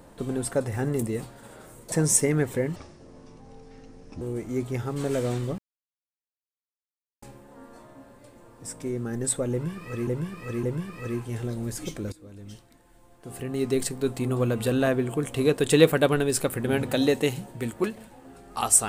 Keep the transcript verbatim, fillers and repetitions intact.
तो मैंने उसका ध्यान नहीं दिया। सेम है फ्रेंड, तो ये यहाँ मैं लगाऊंगा इसके माइनस वाले में और ये में और ये में और एक यहाँ लगाऊंगा इसके प्लस वाले में। तो फ्रेंड ये देख सकते हो तीनों बल्ब जल रहा है बिल्कुल ठीक है। तो चलिए फटाफट हम इसका फिटमेंट कर लेते हैं, बिल्कुल आसान।